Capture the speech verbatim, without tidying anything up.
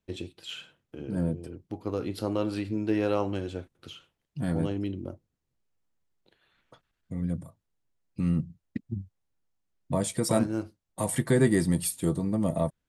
Gelecektir. Ee, Evet. bu kadar insanların zihninde yer almayacaktır. Ona Evet. eminim ben. Öyle bak. Hmm. Başka sen Aynen. Afrika'yı da gezmek istiyordun değil mi?